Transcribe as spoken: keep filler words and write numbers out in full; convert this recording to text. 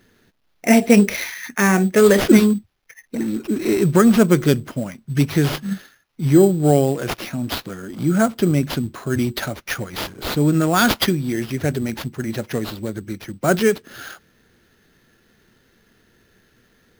And I think um, the listening. It brings up a good point, because mm-hmm. your role as counselor, you have to make some pretty tough choices. So in the last two years, you've had to make some pretty tough choices, whether it be through budget